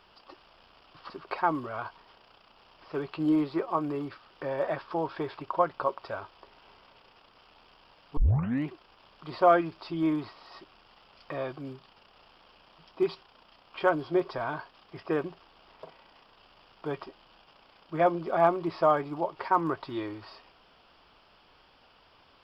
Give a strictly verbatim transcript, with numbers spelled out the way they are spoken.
sort of camera, so we can use it on the uh, F four fifty quadcopter. We decided to use um, this transmitter instead, but we haven't. I haven't decided what camera to use.